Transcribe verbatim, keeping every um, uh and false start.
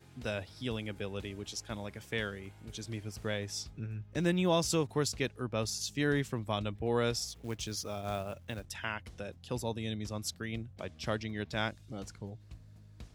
the healing ability, which is kind of like a fairy, which is Mipha's Grace. Mm-hmm. And then you also, of course, get Urbosa's Fury from Vanda Boris, which is uh, an attack that kills all the enemies on screen by charging your attack. That's cool.